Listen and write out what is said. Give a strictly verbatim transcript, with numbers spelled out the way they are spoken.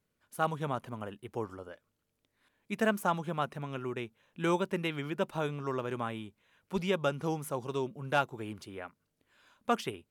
സാമൂഹ്യ മാധ്യമങ്ങളിൽ ഇപ്പോഴുള്ളത്. ഇത്തരം സാമൂഹ്യ മാധ്യമങ്ങളിലൂടെ ലോകത്തിന്റെ വിവിധ ഭാഗങ്ങളിലുള്ളവരുമായി പുതിയ ബന്ധവും സൗഹൃദവും ഉണ്ടാക്കുകയും ചെയ്യാം. പക്ഷേ